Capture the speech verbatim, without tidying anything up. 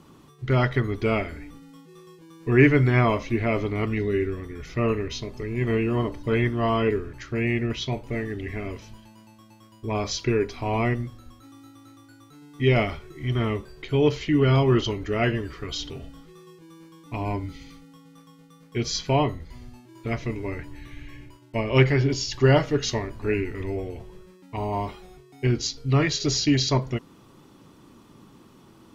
back in the day. Or even now, if you have an emulator on your phone or something, you know, you're on a plane ride or a train or something and you have a lot of spare time. Yeah, you know, kill a few hours on Dragon Crystal. Um, it's fun, definitely. But like I said, its graphics aren't great at all. Uh, it's nice to see something